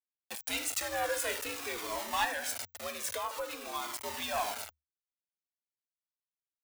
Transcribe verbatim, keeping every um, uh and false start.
If things turn out as I think they will, Myers, when he's got what he wants, will be off.